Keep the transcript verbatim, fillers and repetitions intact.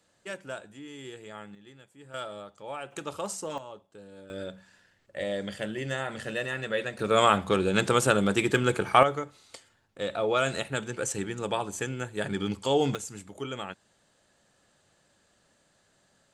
ديت لا، دي يعني لينا فيها قواعد كده خاصة، ت- آه، مخلينا مخلينا يعني بعيدا كده تماما عن كل ده. ان انت مثلا لما تيجي تملك الحركة، آه، اولا احنا بنبقى سايبين لبعض سنة، يعني بنقاوم بس مش بكل معنى.